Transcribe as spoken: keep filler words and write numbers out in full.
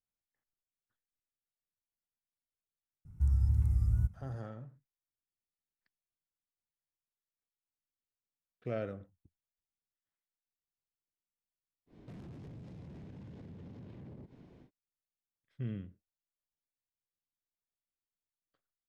Ajá, claro. Hmm.